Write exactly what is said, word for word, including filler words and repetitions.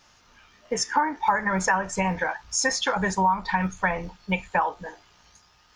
His current partner is Alexandra, sister of his longtime friend Nick Feldman.